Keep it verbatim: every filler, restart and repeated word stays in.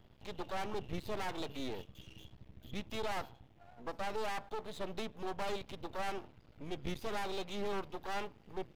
की दुकान में भीषण आग लगी है। बीती रात बता दें आपको कि संदीप मोबाइल की दुकान में भीषण आग लगी है और दुकान में